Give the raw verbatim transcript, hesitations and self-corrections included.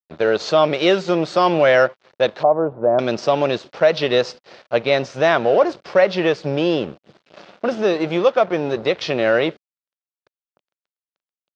There is some ism somewhere that covers them, and someone is prejudiced against them. Well, what does prejudice mean? What is the, if you look up in the dictionary,